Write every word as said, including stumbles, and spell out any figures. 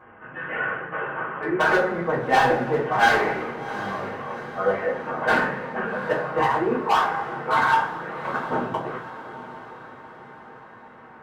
Daddy, my daddy gets tired. All right. Daddy?